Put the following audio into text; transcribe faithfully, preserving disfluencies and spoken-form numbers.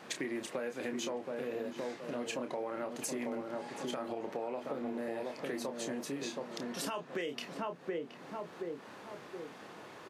experienced player for him, so uh, you know, just want to go on and help the team and try and hold the ball up and uh, create opportunities. Just how big, how big, how big, how big.